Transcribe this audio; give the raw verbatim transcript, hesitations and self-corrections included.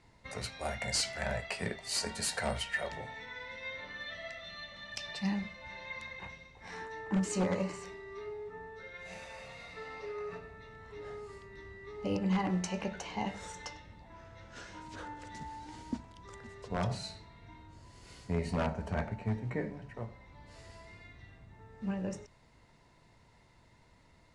Those black and Hispanic kids, they just cause trouble. Jim, I'm serious. They even had him take a test. Well, he's not the type of kid to get into trouble. One of those